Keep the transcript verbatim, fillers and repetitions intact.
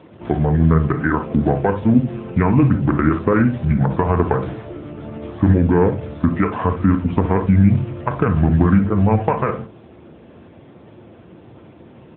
pembangunan daerah Kubang Pasu yang lebih berdaya saing di masa hadapan. Semoga setiap hasil usaha ini akan memberikan manfaat